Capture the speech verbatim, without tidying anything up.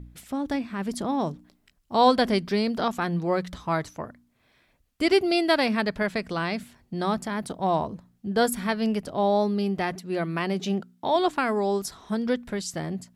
felt I have it all. All that I dreamed of and worked hard for. Did it mean that I had a perfect life? Not at all. Does having it all mean that we are managing all of our roles one hundred percent?